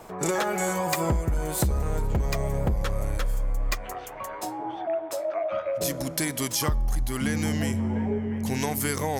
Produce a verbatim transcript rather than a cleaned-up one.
L'allure vaut le sang de ma wife. Dix bouteilles de Jack, prix de l'ennemi, qu'on enverra en